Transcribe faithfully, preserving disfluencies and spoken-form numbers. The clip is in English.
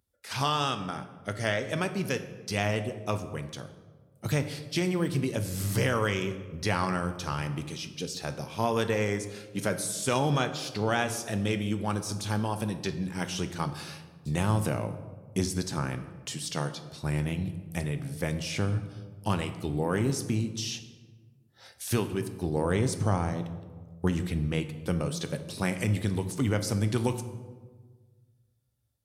Come, okay? It might be the dead of winter, okay? January can be a very downer time because you've just had the holidays, you've had so much stress, and maybe you wanted some time off and it didn't actually come. Now, though, is the time to start planning an adventure on a glorious beach filled with glorious pride where you can make the most of it. Plan, and you can look for, you have something to look for.